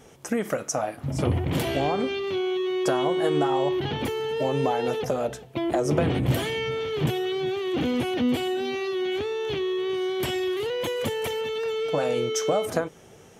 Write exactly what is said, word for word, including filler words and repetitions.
three frets higher. So one, down, and now one minor third as a bending note. Playing twelve ten.